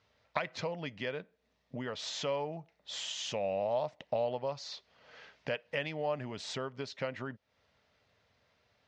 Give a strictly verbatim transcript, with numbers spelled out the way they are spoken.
I totally get it. We are so soft, all of us, that anyone who has served this country